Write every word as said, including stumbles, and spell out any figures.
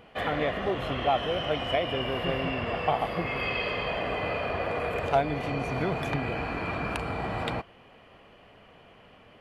常年不皮嘎，这很在这这这啊，常年平时都不一样。